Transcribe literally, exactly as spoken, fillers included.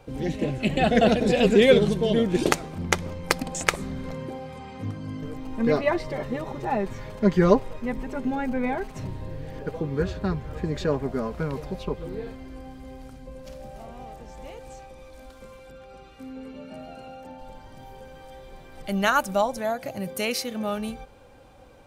Ja, het is echt heerlijk om te doen. En bij jou ziet er echt heel goed uit. Dankjewel. Je hebt dit ook mooi bewerkt. Ik heb goed mijn best gedaan, vind ik zelf ook wel. Ik ben er wel trots op. En na het waldwerken en de theeceremonie